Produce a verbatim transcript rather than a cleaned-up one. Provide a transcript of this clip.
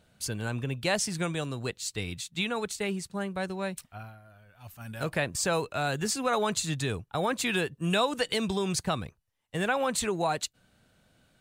and I'm going to guess he's going to be on the which stage. Do you know which day he's playing, by the way? Uh, I'll find out. Okay, so uh, this is what I want you to do. I want you to know that In Bloom's coming, and then I want you to watch